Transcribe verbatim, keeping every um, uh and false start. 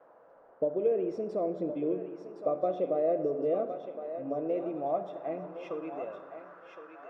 Popular recent songs include Papa Shabaya Dogreya, Manne Di Moj, and Shori Daya.